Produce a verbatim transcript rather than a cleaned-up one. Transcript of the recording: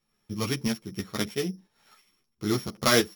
предложить нескольких врачей, плюс отправить